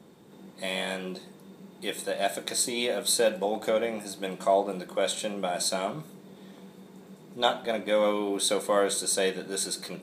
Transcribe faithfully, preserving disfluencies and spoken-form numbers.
and if the efficacy of said bowl coating has been called into question by some, not going to go so far as to say that this is conclusive.